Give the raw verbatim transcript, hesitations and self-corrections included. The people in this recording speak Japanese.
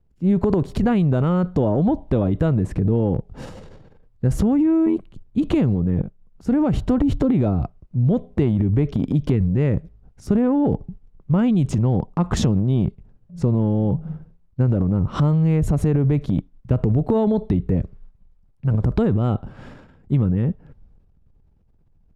いうことを聞きたいんだなとは思ってはいたんですけど、そういう意見をね、それは一人一人が持っているべき意見で、それを毎日のアクションにそのなんだろうな反映させるべきだと僕は思っていて、なんか例えば今ね、